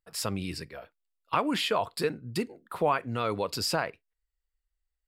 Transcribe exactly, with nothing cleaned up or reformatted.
some years ago. I was shocked and didn't quite know what to say.